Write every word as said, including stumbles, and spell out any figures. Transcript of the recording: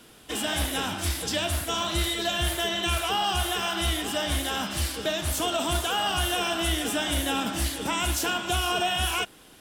زینه جبرائیل نینوا یعنی زینه بنت الهدی یعنی زینه پرچم داره